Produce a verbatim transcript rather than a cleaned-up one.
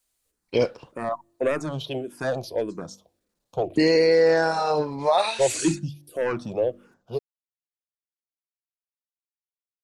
Ja. Ja. Und er hat sich geschrieben, thanks, all the best. Punkt. Der, was? Das war richtig salty, ne?